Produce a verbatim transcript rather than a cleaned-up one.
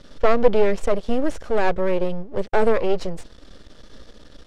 Bombardier said he was collaborating with other agents